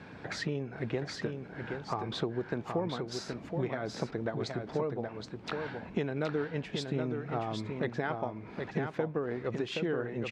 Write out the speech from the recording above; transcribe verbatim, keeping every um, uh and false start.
vaccine against it. Against um, so within four um, months, so within four we months, had something that was deployable. That was deployable. In another interesting, in another interesting um, example, um, example, in February of in this February year, in